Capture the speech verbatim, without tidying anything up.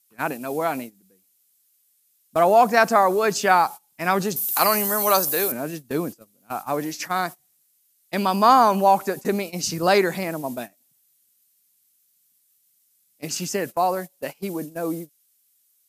I didn't know where I needed to be. But I walked out to our wood shop, and I was just, I don't even remember what I was doing. I was just doing something. I, I was just trying. And my mom walked up to me, and she laid her hand on my back. And she said, Father, that he would know you.